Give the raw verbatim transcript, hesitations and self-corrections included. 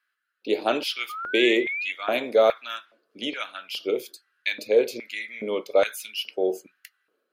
Die Handschrift B, die Weingartner Liederhandschrift, enthält hingegen nur dreizehn Strophen.